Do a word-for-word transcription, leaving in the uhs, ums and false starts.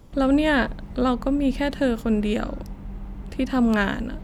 แล้วเนี่ยเราก็มีแค่เธอคนเดียวที่ทำงานอะ